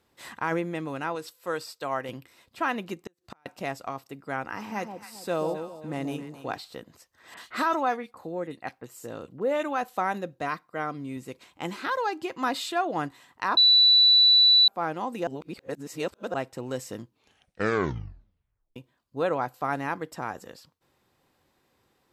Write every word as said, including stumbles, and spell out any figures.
I remember when I was first starting, trying to get this podcast off the ground, I had, I had so, so many, many questions. How do I record an episode? Where do I find the background music? And how do I get my show on Apple? Find all the other this here, but I like to listen. Um. Where do I find advertisers?